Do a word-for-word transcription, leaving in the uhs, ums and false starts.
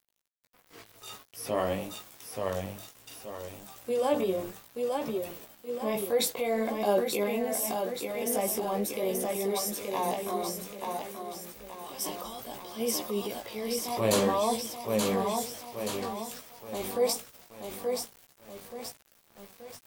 Sorry, sorry, sorry. We love you. We love you. We love my you. First pair my of first earrings, pair of earrings, besides the ones getting pierced at, um, at, what was that called? That place where you get pierced at? Squares, squares, squares. My first, my first, my first, my first.